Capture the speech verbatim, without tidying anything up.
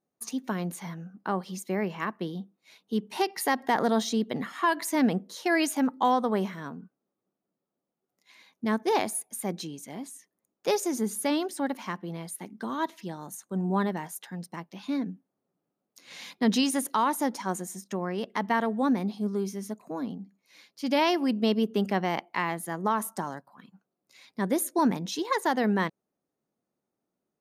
He finds him. Oh, he's very happy. He picks up that little sheep and hugs him and carries him all the way home. Now this, said Jesus, this is the same sort of happiness that God feels when one of us turns back to him. Now, Jesus also tells us a story about a woman who loses a coin. Today, we'd maybe think of it as a lost dollar coin. Now, this woman, she has other money.